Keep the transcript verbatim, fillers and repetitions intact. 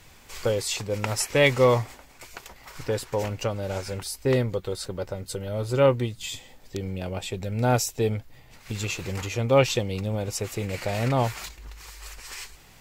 To jest siedemnastego. I to jest połączone razem z tym, bo to jest chyba tam co miało zrobić. W tym miała siedemnastym. Idzie siedemdziesiąt osiem, jej numer secesyjny K N O.